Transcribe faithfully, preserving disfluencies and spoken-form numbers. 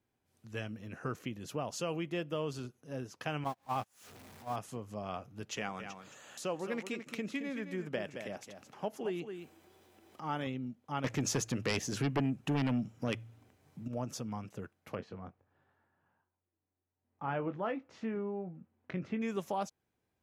them in her feed as well. So we did those as, as kind of off off of uh, the challenge. challenge. So we're so going to continue, continue to do the Badgercast. Badgercast. Hopefully, Hopefully on a on a consistent basis. We've been doing them like once a month or twice a month. I would like to continue the philosophy